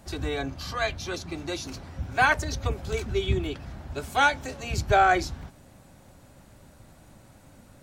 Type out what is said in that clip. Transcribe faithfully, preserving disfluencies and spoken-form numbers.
today and treacherous conditions. That is completely unique. The fact that these guys